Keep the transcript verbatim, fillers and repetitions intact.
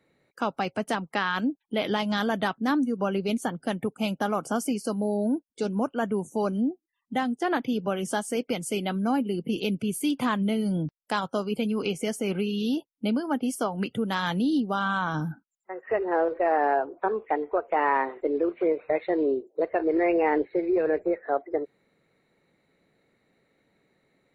เข้าไปประจำการและรายงานระดับน้ำอยู่บริเวณสันเขื่อนทุกแห่งตลอดยี่สิบสี่ชั่วโมงจนหมดฤดูฝนดังเจ้าหน้าที่บริษัทเซเปียนเซน้ำน้อยหรือ พี เอ็น พี ซี ทานหนึ่งกล่าวต่อวิทยุเอเชียเสรีในเมื่อวันที่สองมิถุนายนนี้ว่าทางเคลื่อนเฮาก็ทำกันกว่ากาเป็นรูทีนเซสชั่นและก็มีหน่วยงานซีวิลที่เขาประจำ